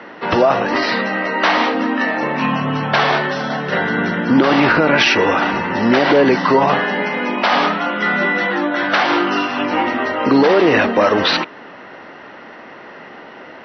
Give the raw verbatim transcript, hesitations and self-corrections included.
плавать. Но нехорошо, недалеко. Глория по-русски.